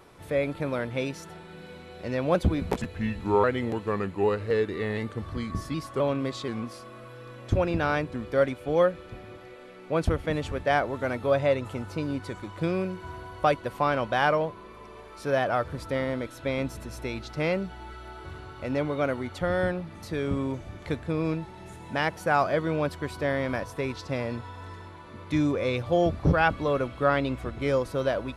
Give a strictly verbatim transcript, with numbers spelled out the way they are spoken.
Fang can learn haste. And then once we repeat grinding, we're going to go ahead and complete Sea Stone missions twenty-nine through thirty-four. Once we're finished with that, we're going to go ahead and continue to Cocoon, fight the final battle, so that our Crystarium expands to stage ten. And then we're going to return to Cocoon, max out everyone's Crystarium at stage ten, do a whole crap load of grinding for Gil so that we